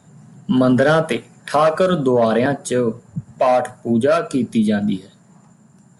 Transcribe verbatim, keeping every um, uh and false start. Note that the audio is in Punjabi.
ਮੰਦਰਾਂ ਤੇ ਠਾਕਰ ਦੁਆਰਿਆਂ ਚ ਪਾਠ ਪੂਜਾ ਕੀਤੀ ਜਾਂਦੀ ਹੈ